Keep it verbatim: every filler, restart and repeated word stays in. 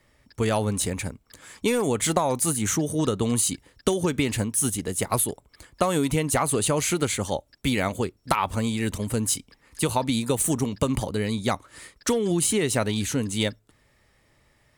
不要问前程，因为我知道自己疏忽的东西都会变成自己的枷锁。当有一天枷锁消失的时候，必然会大鹏一日同风起，就好比一个负重奔跑的人一样，重物卸下的一瞬间，